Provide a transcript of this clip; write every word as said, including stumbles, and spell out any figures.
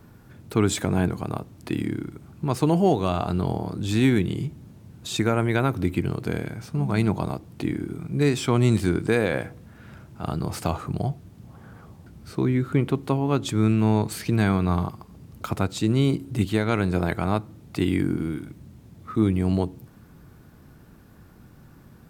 取るしかないのかなっていう、まあその方があの自由にしがらみがなくできるので、その方がいいのかなっていう。で少人数であのスタッフもそういう風に取った方が自分の好きなような形に出来上がるんじゃないかなっていう風に思って、